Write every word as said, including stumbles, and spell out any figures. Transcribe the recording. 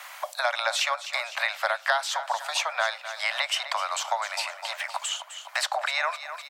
La relación entre el fracaso profesional y el éxito de los jóvenes científicos. Descubrieron